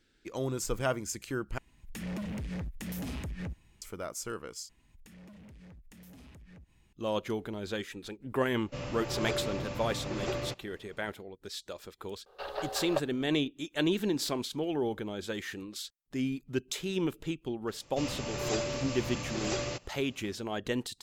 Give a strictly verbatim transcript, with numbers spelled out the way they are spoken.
the onus of having secure for that service. Large organisations, and Graham wrote some excellent advice on naked security about all of this stuff, of course. It seems that in many, and even in some smaller organisations, the the team of people responsible for individual pages and identity